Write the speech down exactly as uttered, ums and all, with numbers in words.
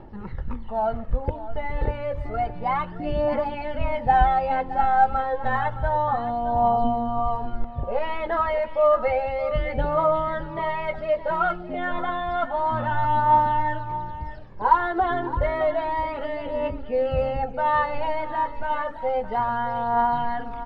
Con tutte le sue chiacchiere zajaca mandato e noi povere donne ci tocca lavorare a mantenere ricchi in paese a passeggiare.